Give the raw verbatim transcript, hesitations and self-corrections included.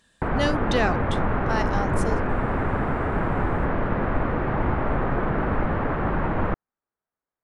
No doubt, I answered.